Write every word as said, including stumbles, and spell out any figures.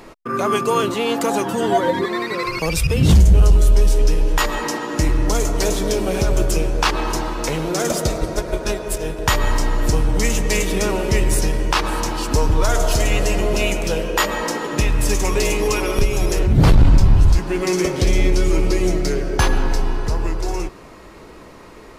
I've been going jeans cause I'm cool right now. All the spaceship, but I'm a space cadet. Big white mansion in my habitat. Ain't a light stick like a neck tent. Fuck a rich bitch, have a rich set. Smoke like a tree, nigga, weed plant. Didn't take a lean with a lean at. Sleeping on these jeans is a lean back.